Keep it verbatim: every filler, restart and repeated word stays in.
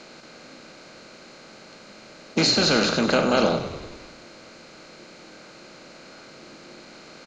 These scissors can cut metal.